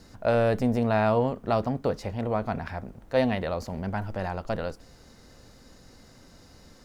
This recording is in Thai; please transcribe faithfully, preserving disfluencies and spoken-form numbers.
เออจริงๆแล้วเราต้องตรวจเช็คให้เรียบร้อยก่อนนะครับก็ยังไงเดี๋ยวเราส่งแม่บ้านเข้าไปแล้วแล้วก็เดี๋ยวเรา